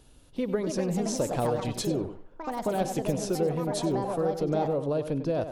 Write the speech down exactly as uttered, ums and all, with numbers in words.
He brings in his psychology too. One has to consider him too, for it's a matter of life and death.